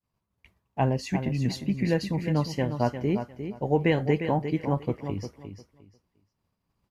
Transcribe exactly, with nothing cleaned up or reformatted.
À la suite d'une spéculation financière ratée, Robert Descamps quitte l'entreprise.